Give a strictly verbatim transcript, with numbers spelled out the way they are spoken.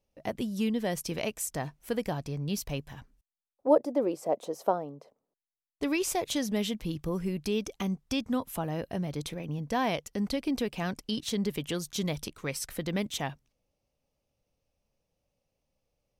at the University of Exeter for the Guardian newspaper. What did the researchers find? The researchers measured people who did and did not follow a Mediterranean diet and took into account each individual's genetic risk for dementia.